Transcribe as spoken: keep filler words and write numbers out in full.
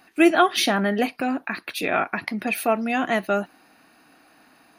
Roedd Osian yn licio actio ac yn perfformio efo